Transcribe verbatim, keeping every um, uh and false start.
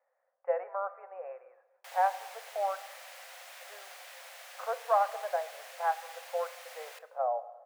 Eddie Murphy in the eighties, passes the torch to Chris Rock in the nineties, passes the torch to Dave Chappelle.